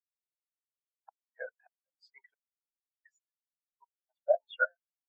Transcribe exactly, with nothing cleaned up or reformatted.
Spencer